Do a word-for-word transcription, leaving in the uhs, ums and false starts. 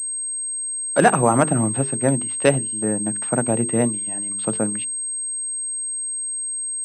لا هو عامة هو مسلسل جامد يستاهل إنك تتفرج عليه تاني، يعني مسلسل مش